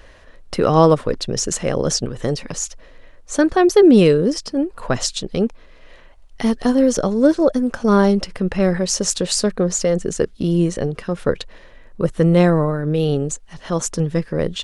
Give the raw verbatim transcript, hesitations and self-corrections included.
to all of which Missus Hale listened with interest, sometimes amused and questioning, at others a little inclined to compare her sister's circumstances of ease and comfort with the narrower means at Helston Vicarage